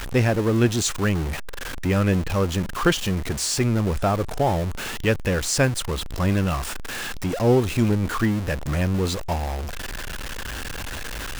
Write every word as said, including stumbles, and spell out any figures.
They had a religious ring. The unintelligent Christian could sing them without a qualm, yet their sense was plain enough. The old human creed that man was all.